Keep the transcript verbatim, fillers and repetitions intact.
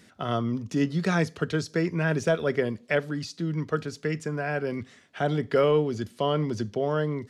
Um, did you guys participate in that? Is that like an every student participates in that? And how did it go? Was it fun? Was it boring?